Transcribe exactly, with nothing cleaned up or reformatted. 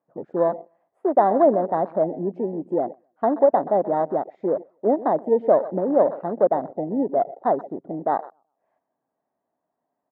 此说，四党未能达成一致意见，韩国党代表表示无法接受没有韩国党同意的快速通道。